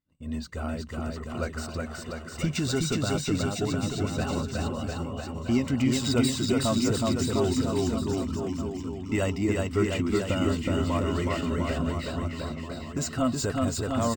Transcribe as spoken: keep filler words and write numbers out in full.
in his guide, guide, flex, flex, flex, teaches us about the importance of balance. He introduces us to the concept of the golden, the idea that virtue is found through moderation. This concept has a powerful